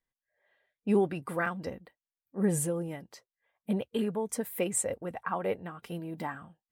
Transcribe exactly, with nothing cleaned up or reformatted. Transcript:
You will be grounded, resilient, and able to face it without it knocking you down.